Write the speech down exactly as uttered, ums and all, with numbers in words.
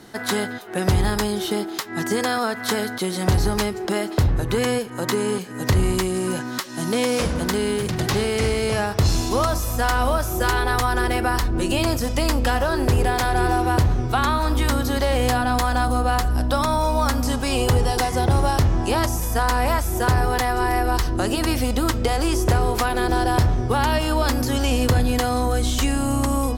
Per me na mince, mattina watch, ci messo me pe, ode, ode, ode, ane, ane, ane. Ossa, ossa, na wanna neba, beginning to think I don't need another lover. Found you today, I don't wanna go back. I don't want to be with a Casanova. Yes, I, yes, I, whatever, ever. Forgive if you do the least, I will find another. Why you want to leave when you know it's you?